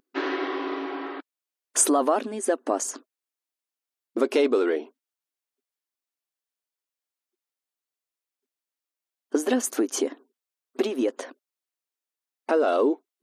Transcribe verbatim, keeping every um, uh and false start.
Словарный запас. Vocabulary. Здравствуйте. Привет. Hello.